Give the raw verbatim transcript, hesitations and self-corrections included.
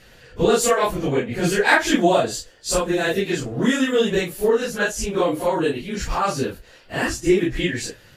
But let's start off with the win, because there actually was something I think is really, really big for this Mets team going forward and a huge positive, and that's David Peterson.